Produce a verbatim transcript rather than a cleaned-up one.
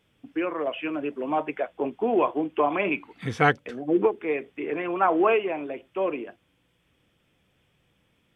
rompió relaciones diplomáticas con Cuba junto a México. Exacto. Es algo que tiene una huella en la historia.